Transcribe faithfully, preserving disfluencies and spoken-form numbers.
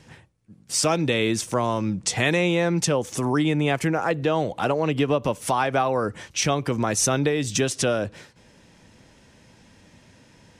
Sundays from ten a.m. till three in the afternoon. I don't. I don't want to give up a five-hour chunk of my Sundays just to